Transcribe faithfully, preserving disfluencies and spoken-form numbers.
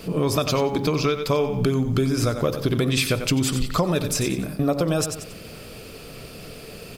oznaczałoby to, że to byłby zakład, który będzie świadczył usługi komercyjne. Natomiast